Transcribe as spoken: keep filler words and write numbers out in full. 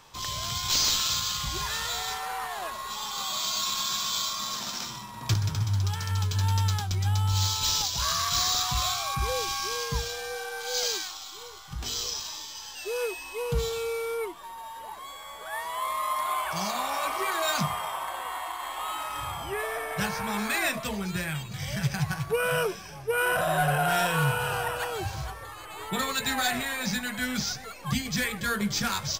My man throwing down. Woo! Woo! Oh, what I want to do right here is introduce D J Dirty Chops.